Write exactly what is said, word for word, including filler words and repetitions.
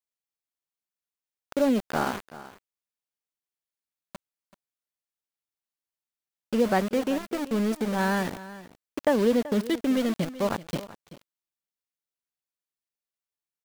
그러니까 이게 만들기 힘든 돈이지만 일단 우리는 돈 쓸 준비는 된 것 같아.